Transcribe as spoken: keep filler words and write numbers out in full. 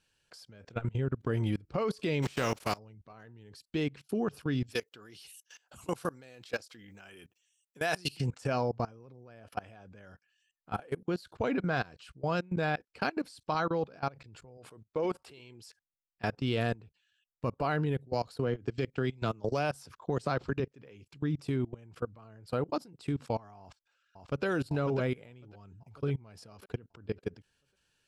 Smith, and I'm here to bring you the post-game show following Bayern Munich's big four three victory over Manchester United. And as you can tell by the little laugh I had there, uh, it was quite a match, one that kind of spiraled out of control for both teams at the end. But Bayern Munich walks away with the victory nonetheless. Of course, I predicted a three two win for Bayern, so I wasn't too far off. But there is no way anyone, including myself, could have predicted the